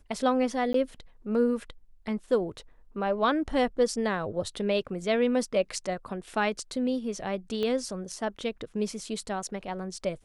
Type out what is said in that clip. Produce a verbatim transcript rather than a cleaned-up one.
As long as I lived, moved, and thought, my one purpose now was to make Miserrimus Dexter confide to me his ideas on the subject of Missus Eustace Macallan's death.